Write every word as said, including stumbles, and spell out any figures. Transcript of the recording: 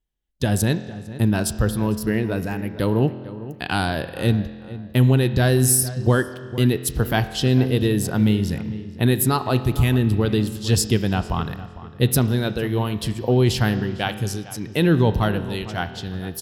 doesn't, and that's personal experience, that's anecdotal, uh, and and when it does work in its perfection, it is amazing. And it's not like the canons where they've just given up on it. It's something that they're going to always try and bring back because it's an integral part of the attraction, and it's